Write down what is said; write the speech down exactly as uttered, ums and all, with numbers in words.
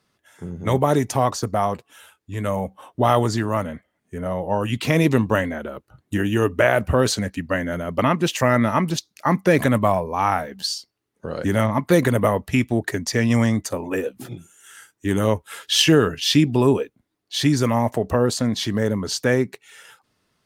Mm-hmm. Nobody talks about, you know, why was he running? You know, or you can't even bring that up. You're you're a bad person if you bring that up. But I'm just trying to, I'm just, I'm thinking about lives. Right. You know, I'm thinking about people continuing to live. Mm-hmm. You know, sure, she blew it. She's an awful person. She made a mistake.